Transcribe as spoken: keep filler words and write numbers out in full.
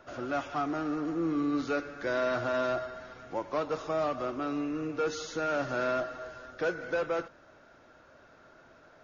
أفلح من زكاها وقد خاب من دساها كذبت